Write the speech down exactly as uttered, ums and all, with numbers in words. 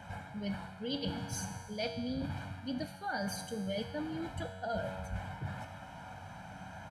With greetings, let me be the first to welcome you to Earth.